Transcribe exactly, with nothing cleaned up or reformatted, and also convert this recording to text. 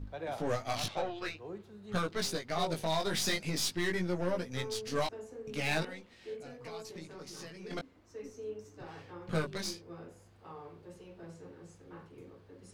for a, a holy purpose, that God the Father sent His Spirit into the world, and it's drawing, gathering uh, God's people. He's setting them up. So it seems that um, purpose. He was um, the same person as Matthew.